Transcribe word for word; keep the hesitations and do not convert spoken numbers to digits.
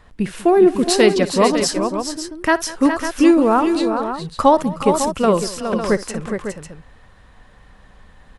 Before you could say Jack Robinson, Cat Hook flew around and caught in Kit's clothes and pricked him.